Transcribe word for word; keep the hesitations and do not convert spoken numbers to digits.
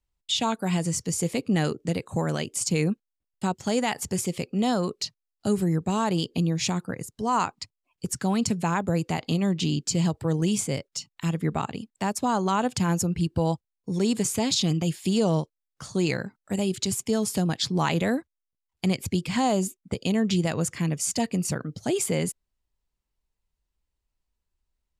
chakra has a specific note that it correlates to. If I play that specific note over your body and your chakra is blocked, it's going to vibrate that energy to help release it out of your body. That's why a lot of times when people leave a session, they feel clear or they just feel so much lighter. And it's because the energy that was kind of stuck in certain places